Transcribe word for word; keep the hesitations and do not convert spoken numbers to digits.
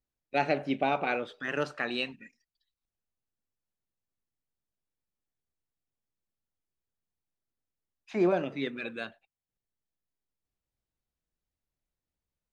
La salchipapa para los perros calientes. Sí, bueno, sí, es verdad.